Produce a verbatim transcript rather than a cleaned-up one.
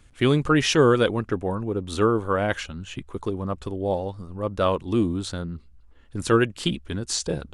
Feeling pretty sure that Winterbourne would observe her action, she quickly went up to the wall and rubbed out lose and inserted keep in its stead.